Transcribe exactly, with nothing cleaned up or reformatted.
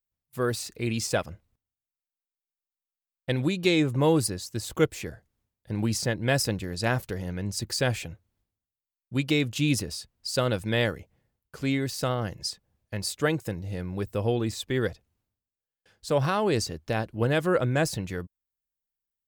verse eighty-seven. And we gave Moses the scripture, and we sent messengers after him in succession. We gave Jesus, son of Mary, clear signs, and strengthened him with the Holy Spirit. So how is it that whenever a messenger